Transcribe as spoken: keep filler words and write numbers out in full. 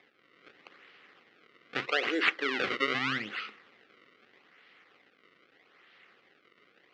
Покажи, что я вернусь.